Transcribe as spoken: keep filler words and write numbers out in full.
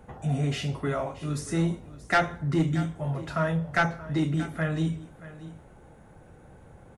in Haitian Creole. You will say cat débit one more time, cat débit finally.